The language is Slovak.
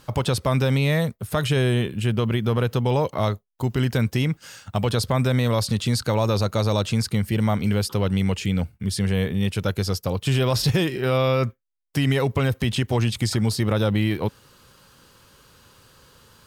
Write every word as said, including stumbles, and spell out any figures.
a počas pandémie, fakt, že, že dobrý, dobre to bolo a kúpili ten tím a počas pandémie vlastne čínska vláda zakázala čínskym firmám investovať mimo Čínu. Myslím, že niečo také sa stalo. Čiže vlastne uh, tým je úplne v piči, požičky si musí brať, aby...